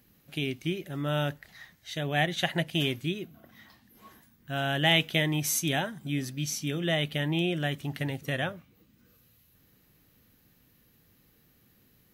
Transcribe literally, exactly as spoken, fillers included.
كيدي اما شوارع شحنة كيدي آه لايك يعني سيا يو اس بي سي او لايك يعني لايتنج كونكترا